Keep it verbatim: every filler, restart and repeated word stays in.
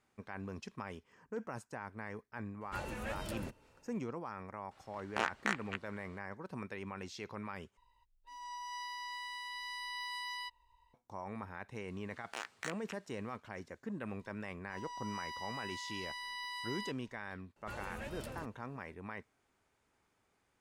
การเมืองชุดใหม่โดยปราศจากนายอันวาอิบราฮิมซึ่งอยู่ระหว่างรอคอยเวลาขึ้นดำรงตำแหน่งนายรัฐมนตรีมาเลเซียคนใหม่ของมหาเทนี้นะครับยังไม่ชัดเจนว่าใครจะขึ้นดำรงตำแหน่งนายกคนใหม่ของมาเลเซียหรือจะมีการประกาศเลือกตั้งครั้งใหม่หรือไม่